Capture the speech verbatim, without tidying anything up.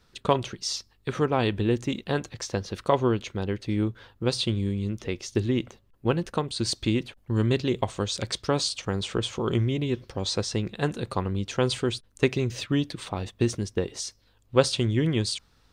countries. If reliability and extensive coverage matter to you, Western Union takes the lead. When it comes to speed, Remitly offers express transfers for immediate processing and economy transfers taking three to five business days. Western Union's